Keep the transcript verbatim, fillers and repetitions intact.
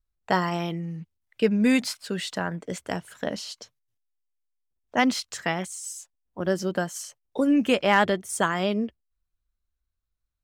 Dein Gemütszustand ist erfrischt. Dein Stress oder so das Ungeerdetsein